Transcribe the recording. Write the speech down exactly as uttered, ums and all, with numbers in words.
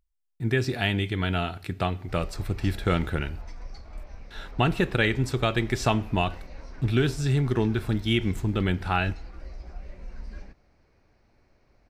in der Sie einige meiner Gedanken dazu vertieft hören können. Manche traden sogar den Gesamtmarkt und lösen sich im Grunde von jedem fundamentalen